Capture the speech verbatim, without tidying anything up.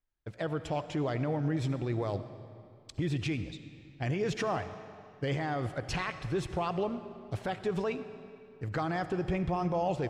have ever talked to. I know him reasonably well. He's a genius, and he is trying. They have attacked this problem effectively. They've gone after the ping pong balls. They've